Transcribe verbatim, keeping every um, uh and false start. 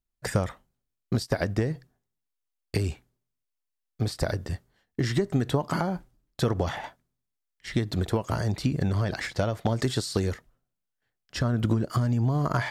أكثر. مستعدة؟ إيه مستعدة. إيش قد متوقعة تربح؟ إيش قد متوقعة أنتي إنه هاي العشرة آلاف مالتك تصير؟ كانت تقول أني ما